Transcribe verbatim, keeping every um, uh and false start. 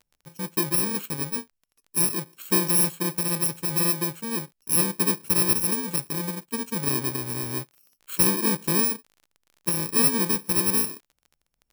Türkiye beğenmiş dedi. Yani fırında nasıl paralar paralar geçiyor. Yani kadar paralar alınca para biriktiği için böyle böyle böyle. Şu an ülkenin olmayacak paralara